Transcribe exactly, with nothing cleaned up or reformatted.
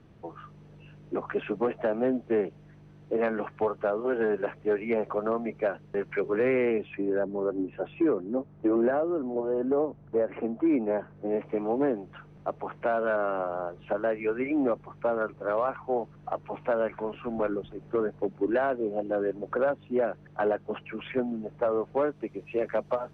los que supuestamente eran los portadores de las teorías económicas del progreso y de la modernización, ¿no? De un lado, el modelo de Argentina en este momento, apostar al salario digno, apostar al trabajo, apostar al consumo a los sectores populares, a la democracia, a la construcción de un Estado fuerte que sea capaz